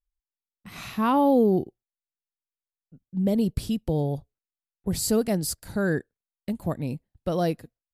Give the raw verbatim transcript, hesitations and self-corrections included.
how many people were so against Kurt and Courtney, but like